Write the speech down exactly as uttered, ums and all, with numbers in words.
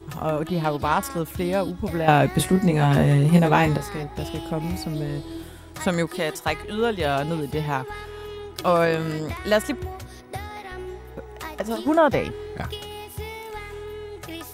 Og de har jo varslet flere upopulære beslutninger øh, hen ad vejen, der skal, der skal komme, som, øh, som jo kan trække yderligere ned i det her. Og øh, lad os lige... Altså hundrede dage. Ja.